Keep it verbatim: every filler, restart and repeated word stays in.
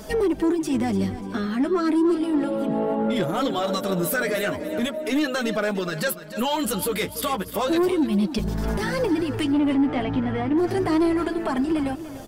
ഞാൻ മനഃപൂർവ്വം ചെയ്തല്ല, ആള് മാറിയെന്നല്ലേ ഉള്ളൂ. ഈ ആള് മാറുന്ന അത്ര നിസ്സാര കാര്യമാണോ? ഇനി എന്താ നീ പറയാൻ പോകുന്നത്? Just nonsense. Okay, stop it. ഒരു മിനിറ്റ്. താൻ എന്തിനാ ഇപ്പൊ ഇങ്ങനെ കിടന്ന് തിളയ്ക്കുന്നത്? അതിന് മാത്രം താൻ അയാളോടൊന്നും പറഞ്ഞില്ലല്ലോ.